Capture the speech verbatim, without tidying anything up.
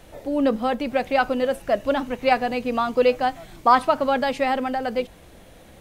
पूर्ण भर्ती प्रक्रिया को निरस्त कर पुनः प्रक्रिया करने की मांग को लेकर भाजपा कवर्धा शहर मंडल अध्यक्ष